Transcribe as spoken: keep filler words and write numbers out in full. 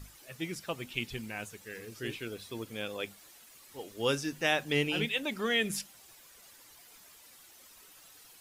I think it's called the K-Tin Massacre. I'm pretty it? sure they're still looking at it like, what was it that many? I mean, in the grand...